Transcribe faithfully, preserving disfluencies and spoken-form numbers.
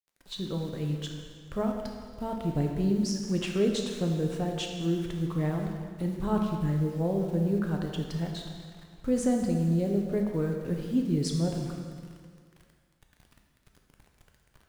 to old age, propped partly by beams which reached from the thatched roof to the ground, and partly by the wall of a new cottage attached, presenting in yellow brickwork a hideous model.